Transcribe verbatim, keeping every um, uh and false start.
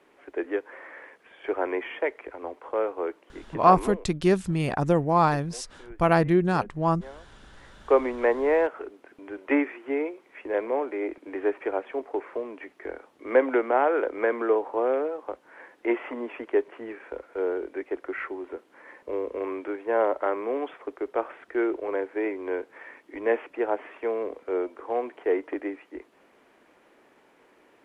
c'est-à-dire sur un échec, un empereur qui, qui offered to give me other wives, but I do not want comme une manière de dévier finalement les, les aspirations profondes du cœur. Même le mal, même l'horreur est significative euh, de quelque chose. On, on devient un monstre que parce qu'on avait une, une aspiration euh, grande qui a été déviée.